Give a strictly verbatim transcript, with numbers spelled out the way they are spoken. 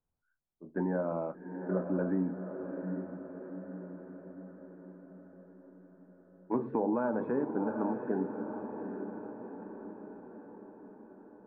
والدنيا تبقى في اللذيذ. بص والله انا شايف ان احنا ممكن